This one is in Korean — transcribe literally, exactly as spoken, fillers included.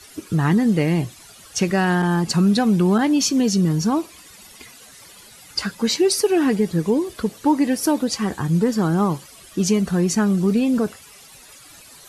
많은데 제가 점점 노안이 심해지면서 자꾸 실수를 하게 되고 돋보기를 써도 잘 안 돼서요. 이젠 더 이상 무리인 것